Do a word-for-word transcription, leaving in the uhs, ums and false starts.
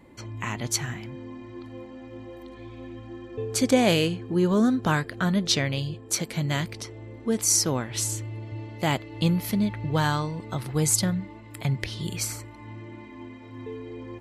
at a time. Today, we will embark on a journey to connect with Source, that infinite well of wisdom and peace.